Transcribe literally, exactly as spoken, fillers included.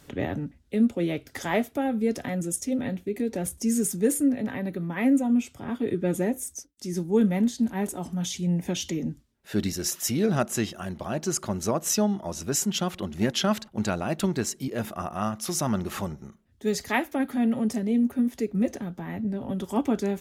werden. Im Projekt Greifbar wird ein System entwickelt, das dieses Wissen in eine gemeinsame Sprache übersetzt, die sowohl Menschen als auch Maschinen verstehen. Für dieses Ziel hat sich ein breites Konsortium aus Wissenschaft und Wirtschaft unter Leitung des I F A A zusammengefunden. Durch Greifbar können Unternehmen künftig Mitarbeitende und Roboter